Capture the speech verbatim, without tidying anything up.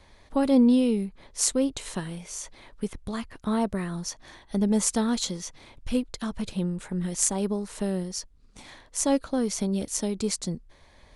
What a new, sweet face, with black eyebrows and the moustaches peeped up at him from her sable furs, so close and yet so distant.